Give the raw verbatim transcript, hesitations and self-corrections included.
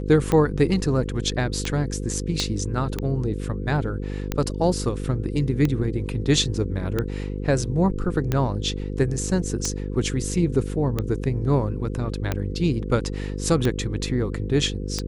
Therefore, the intellect which abstracts the species not only from matter, but also from the individuating conditions of matter, has more perfect knowledge than the senses, which receive the form of the thing known without matter indeed, but subject to material conditions.